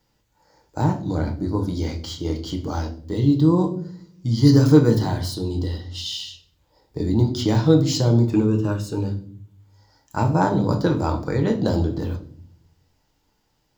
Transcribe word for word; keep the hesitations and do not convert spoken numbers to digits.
بعد مربی گفت یکی یکی باید برید و یه دفعه بترسونیدش، ببینیم کی همه بیشتر میتونه بترسونه. اول نوبت ومپایر دندودره.